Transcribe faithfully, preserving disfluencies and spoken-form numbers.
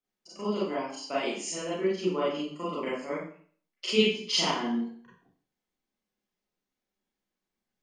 Photographs by celebrity wedding photographer Kid Chan.